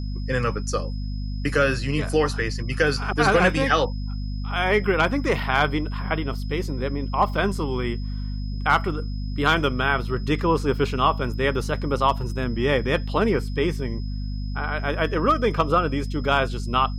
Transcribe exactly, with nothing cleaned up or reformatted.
in and of itself, because you need yeah, floor spacing, because there's I, going I to be think, help. I agree. I think they have had enough spacing. I mean, offensively, after the behind the Mavs' ridiculously efficient offense, they had the second best offense in the N B A. They had plenty of spacing. I, I, I really think it comes down to these two guys just not